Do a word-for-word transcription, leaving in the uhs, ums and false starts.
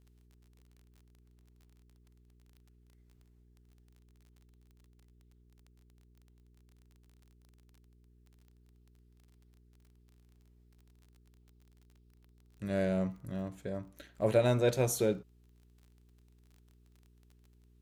Ja, ja, ja, fair. Auf der anderen Seite hast du halt